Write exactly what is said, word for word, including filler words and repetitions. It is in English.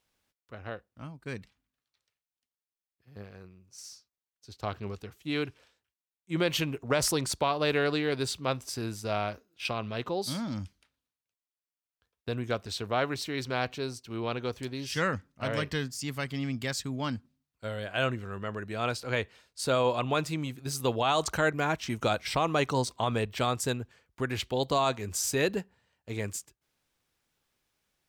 Bret Hart. Oh, good. And just talking about their feud. You mentioned Wrestling Spotlight earlier. This month's is uh, Shawn Michaels. Mm. Then we got the Survivor Series matches. Do we want to go through these? Sure. All I'd right. like to see if I can even guess who won. All right. I don't even remember, to be honest. Okay. So on one team, you've, this is the wild card match. You've got Shawn Michaels, Ahmed Johnson, British Bulldog, and Sid against